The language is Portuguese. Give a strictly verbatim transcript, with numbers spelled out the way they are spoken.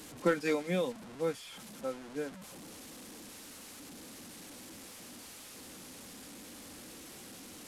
quarenta e um mil, pois, estás a ver?